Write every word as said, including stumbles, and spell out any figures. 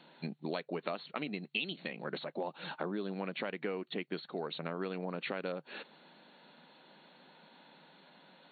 like with us, I mean, in anything, we're just like, well, I really want to try to go take this course, and I really want to try to